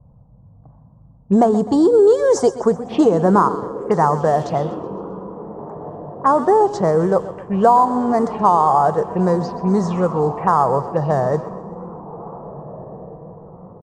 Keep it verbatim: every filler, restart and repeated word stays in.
Maybe music would cheer them up, said Alberto. Alberto looked long and hard at the most miserable cow of the herd.